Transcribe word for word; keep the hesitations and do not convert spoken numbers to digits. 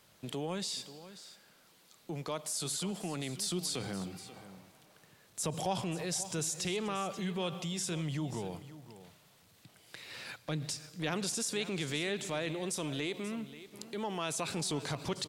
durch, um Gott zu suchen und ihm zuzuhören. Zerbrochen ist das Thema über diesem Jugo. Und wir haben das deswegen gewählt, weil in unserem Leben immer mal Sachen so kaputt